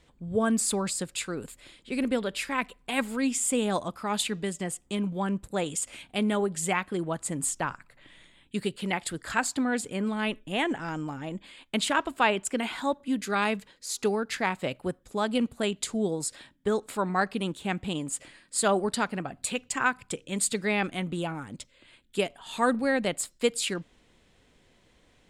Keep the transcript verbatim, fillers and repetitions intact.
one source of truth. You're going to be able to track every sale across your business in one place and know exactly what's in stock. You could connect with customers inline and online. And Shopify, it's going to help you drive store traffic with plug-and-play tools built for marketing campaigns. So we're talking about TikTok to Instagram and beyond. Get hardware that fits your